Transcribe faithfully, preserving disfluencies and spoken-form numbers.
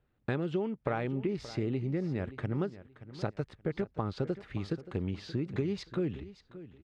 Amazon prime day سیلہِ ہٕنٛدٮ۪ن نرخن منٛز ستتھ پٮ۪ٹھ پانٛژسَتتھ فیصد کمی سۭتۍ گٔیۍ أسۍ کٔلۍ